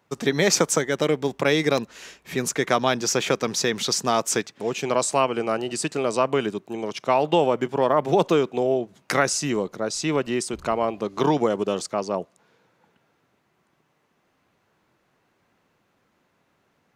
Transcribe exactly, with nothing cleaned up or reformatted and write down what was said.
за три месяца, который был проигран финской команде со счетом семь шестнадцать. Очень расслабленно. Они действительно забыли. Тут немножечко олдово Бипро работают, но красиво. Красиво действует команда. Грубо, я бы даже сказал.